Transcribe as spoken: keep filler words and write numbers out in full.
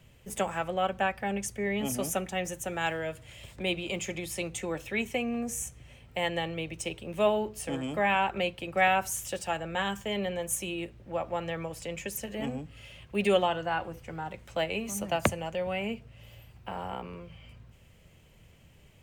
don't have a lot of background experience. Mm-hmm. So sometimes it's a matter of maybe introducing two or three things and then maybe taking votes or mm-hmm. gra- making graphs to tie the math in and then see what one they're most interested in. Mm-hmm. We do a lot of that with dramatic play, oh, so nice. That's another way. Um,